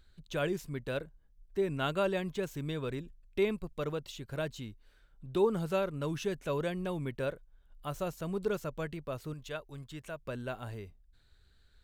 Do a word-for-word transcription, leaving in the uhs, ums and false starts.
चाळीस मीटर ते नागालँडच्या सीमेवरील टेम्प पर्वतशिखराची दोन हजार नऊशे चौऱ्याण्णऊ मीटर असा समुद्रसपाटीपासूनच्या उंचीचा पल्ला आहे.